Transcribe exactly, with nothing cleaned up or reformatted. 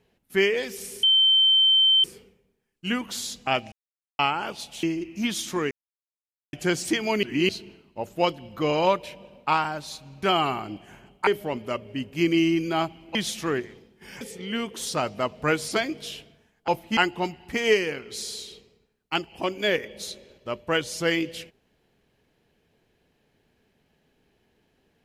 Faith looks at the past history. The testimony is of what God has done from the beginning of history. Faith looks at the present of him and compares and connects the present